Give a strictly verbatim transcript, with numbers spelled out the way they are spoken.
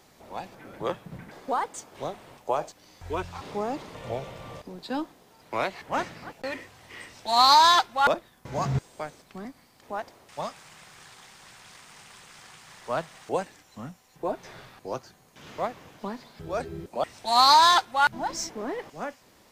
What? What? What? What? What? What? What? What? 뭐죠? What? What? Dude. What? What? What? What? What? What? What? What? What? What? What? What? What? What? What? What? What? What? What? What? What?